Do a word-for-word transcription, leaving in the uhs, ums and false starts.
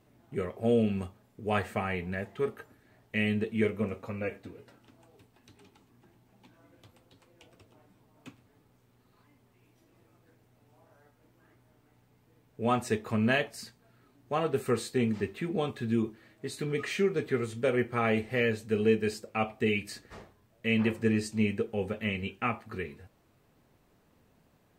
your home Wi-Fi network, and you're going to connect to it. Once it connects, one of the first things that you want to do is to make sure that your Raspberry Pi has the latest updates and if there is need of any upgrade.